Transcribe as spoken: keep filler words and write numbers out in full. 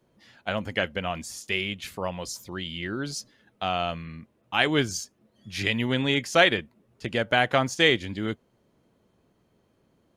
I don't think I've been on stage for almost three years. Um, I was genuinely excited to get back on stage and do a